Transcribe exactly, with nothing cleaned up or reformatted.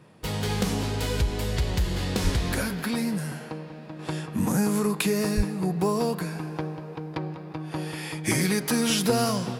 Как глина, мы в руке у Бога. Или ты ждал